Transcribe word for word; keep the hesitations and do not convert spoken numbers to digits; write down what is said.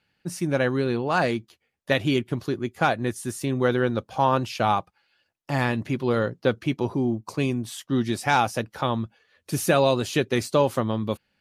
The scene that I really like that he had completely cut, and it's the scene where they're in the pawn shop and people are the people who cleaned Scrooge's house had come to sell all the shit they stole from him before.